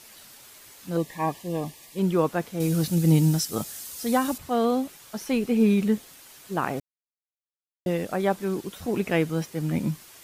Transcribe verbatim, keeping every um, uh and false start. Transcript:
noget kaffe og en jordbærkage hos en veninde osv. Så jeg har prøvet at se det hele live. Øh, og jeg blev utrolig grebet af stemningen.